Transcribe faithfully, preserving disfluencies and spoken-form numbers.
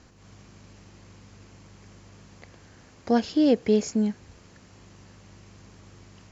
плохие песни